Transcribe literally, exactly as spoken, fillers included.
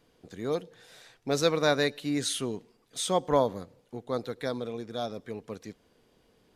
anterior, mas a verdade é que isso só prova o quanto a Câmara liderada pelo Partido